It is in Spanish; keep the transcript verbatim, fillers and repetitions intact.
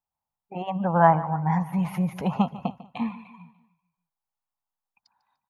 Sin duda alguna, sí, sí, sí.